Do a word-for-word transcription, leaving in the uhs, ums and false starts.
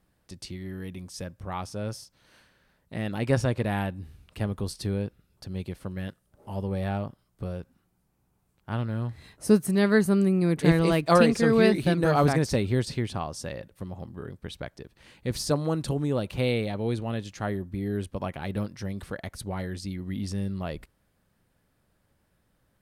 deteriorating said process. And I guess I could add chemicals to it to make it ferment all the way out, but I don't know. So it's never something you would try if, to if, like tinker right, so with. Here, he, no, I was gonna say here's here's how I'll say it from a home brewing perspective. If someone told me like, hey, I've always wanted to try your beers, but like I don't drink for X, Y, or Z reason, like